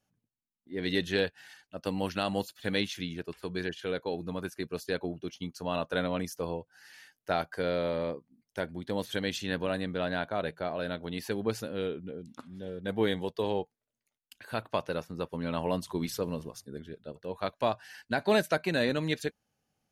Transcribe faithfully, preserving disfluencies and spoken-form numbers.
je vidět, že na tom možná moc přemýšlí, že to, co by řešil jako automaticky prostě jako útočník, co má natrénovaný z toho, tak, tak buď to moc přemýšlí, nebo na něm byla nějaká deka, ale jinak oni se vůbec ne, ne, nebojím od toho Chakpa, teda jsem zapomněl na holandskou výslovnost vlastně, takže toho Chakpa. Nakonec taky ne, jenom mě překvapilo,